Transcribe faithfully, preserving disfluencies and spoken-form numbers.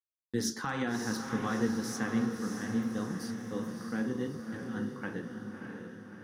Vizcaya has provided the setting for many films, both credited and uncredited.